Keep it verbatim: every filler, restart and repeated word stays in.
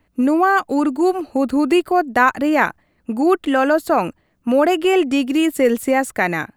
ᱱᱚᱣᱟ ᱩᱨᱜᱩᱢ ᱦᱩᱫᱽᱦᱩᱫᱤ ᱠᱚ ᱫᱟᱜ ᱨᱮᱭᱟᱜ ᱜᱩᱴ ᱞᱚᱞᱚᱥᱚᱝ ᱢᱚᱲᱮᱜᱮᱞ ᱰᱤᱜᱽᱨᱤ ᱥᱮᱞᱥᱤᱭᱟᱥ ᱠᱟᱱᱟ ᱾